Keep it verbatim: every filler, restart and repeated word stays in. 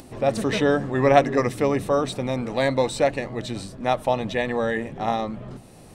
That's for sure. We would have had to go to Philly first and then to Lambeau second, which is not fun in January. Um,